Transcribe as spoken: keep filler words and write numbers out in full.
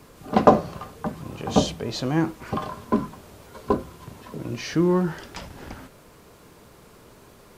And just space them out to ensure.